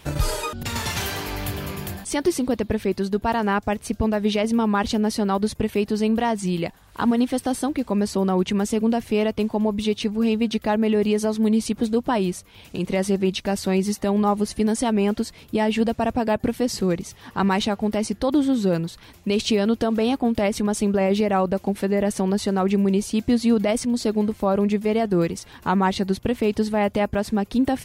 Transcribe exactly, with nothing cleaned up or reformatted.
cento e cinquenta prefeitos do Paraná participam da vigésima Marcha Nacional dos Prefeitos em Brasília. A manifestação, que começou na última segunda-feira, tem como objetivo reivindicar melhorias aos municípios do país. Entre as reivindicações estão novos financiamentos e a ajuda para pagar professores. A marcha acontece todos os anos. Neste ano também acontece uma Assembleia Geral da Confederação Nacional de Municípios e o décimo segundo Fórum de Vereadores. A Marcha dos Prefeitos vai até a próxima quinta-feira.